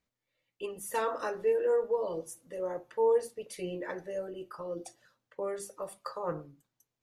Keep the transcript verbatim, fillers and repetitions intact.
In some alveolar walls there are pores between alveoli called pores of Kohn.